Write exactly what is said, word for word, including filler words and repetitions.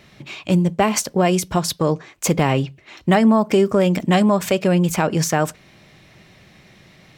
in the best ways possible today. No more Googling, no more figuring it out yourself.